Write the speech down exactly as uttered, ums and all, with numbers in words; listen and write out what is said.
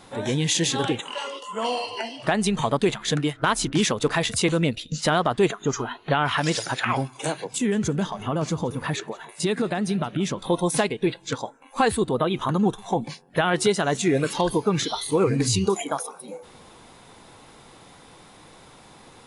得严严实实的队长。赶紧跑到队长身边，拿起匕首就开始切割面皮，想要把队长救出来。然而还没等他成功，巨人准备好调料之后就开始过来。杰克赶紧把匕首偷偷塞给队长之后，快速躲到一旁的木桶后面。然而接下来巨人的操作更是把所有人的心都提到嗓子眼。